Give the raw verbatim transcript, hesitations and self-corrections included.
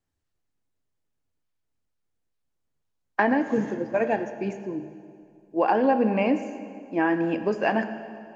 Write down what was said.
انا كنت بتفرج على سبيس تون، واغلب الناس، يعني بص انا